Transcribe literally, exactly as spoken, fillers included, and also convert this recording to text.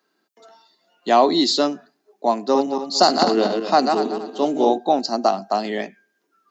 姚义生，广东汕头人，汉族，中国共产党党员。